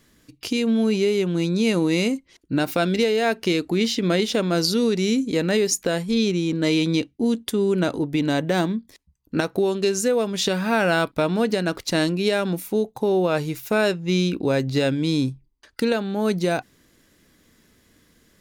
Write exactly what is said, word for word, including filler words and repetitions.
kimu yeye mwenyewe na familia yake kuishi maisha mazuri yanayostahili na yenye utu na ubinadamu, na kuongezewa mshahara pamoja na kuchangia mfuko wa hifadhi wa jamii. Kila mmoja